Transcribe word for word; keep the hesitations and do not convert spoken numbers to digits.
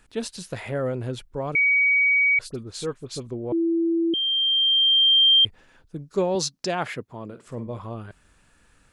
just as the heron has brought it to the surface of the water, the gulls dash upon it from behind.